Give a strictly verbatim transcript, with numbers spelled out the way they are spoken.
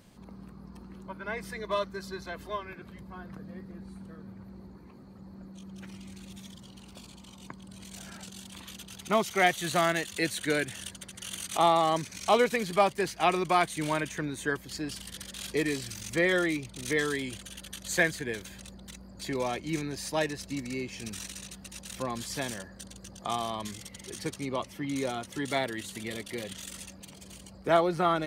But the nice thing about this is I've flown it a few times and it is sturdy. No scratches on it, it's good. Um, other things about this, out of the box, you want to trim the surfaces. It is very, very sensitive to uh, even the slightest deviation from center. Um, it took me about three, uh, three batteries to get it good. That was on